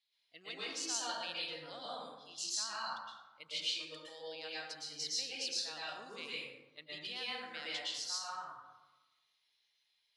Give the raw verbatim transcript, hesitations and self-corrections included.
And when, and when he saw the maiden alone, he stopped, and she looked boldly up into his face without moving, and began her magic song.